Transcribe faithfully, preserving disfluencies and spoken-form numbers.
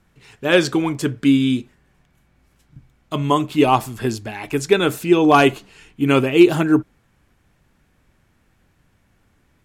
That is going to be a monkey off of his back. It's going to feel like, you know, the eight hundred